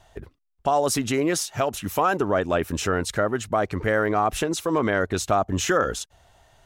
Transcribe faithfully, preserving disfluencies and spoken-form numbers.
Policy Genius helps you find the right life insurance coverage by comparing options from America's top insurers.